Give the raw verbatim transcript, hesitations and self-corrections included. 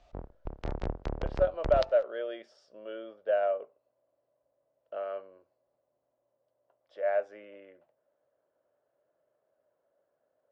There's something about that really smoothed out, um, jazzy,